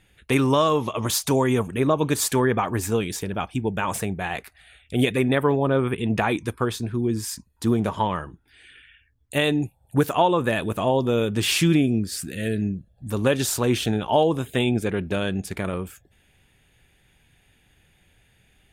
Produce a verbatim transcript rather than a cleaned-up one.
they love a story of, they love a good story about resilience and about people bouncing back. And yet they never want to indict the person who is doing the harm. And with all of that, with all the, the shootings and the legislation and all the things that are done to kind of